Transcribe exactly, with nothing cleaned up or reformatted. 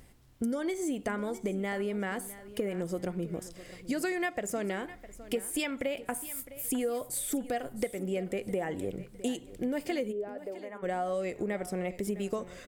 No necesitamos de nadie más que de nosotros mismos. Yo soy una persona que siempre ha sido súper dependiente de alguien. Y no es que les diga de un enamorado de una persona en específico,